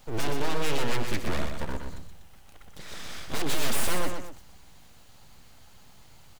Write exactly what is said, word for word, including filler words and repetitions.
del duemilaventiquattro. Oggi è